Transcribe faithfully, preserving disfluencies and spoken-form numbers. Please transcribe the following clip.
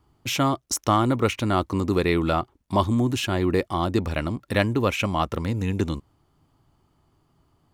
ഷാ സ്ഥാനഭ്രഷ്ടനാക്കുന്നതുവരെയുള്ള മഹ്മൂദ് ഷായുടെ ആദ്യ ഭരണം രണ്ട് വർഷം മാത്രമേ നീണ്ടുനിന്നു.